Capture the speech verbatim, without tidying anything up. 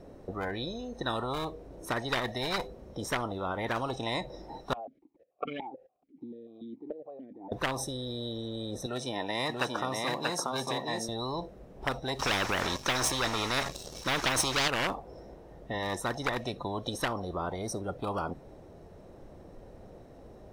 library ကျွန်တော်တို့စာကြည့်လိုက်တဲ့ဒီစောင့်နေပါတယ်ဒါမှမဟုတ်လို့ချင်းလဲကောင်စီဆိုလို့ရှိရင်လည်း the council is making a new public library ကောင်စီအနေနဲ့နောက်ကောင်စီကတော့အဲစာကြည့်တဲ့အတစ်ကိုတည်ဆောက်နေပါတယ်ဆိုပြီးတော့ပြောပါ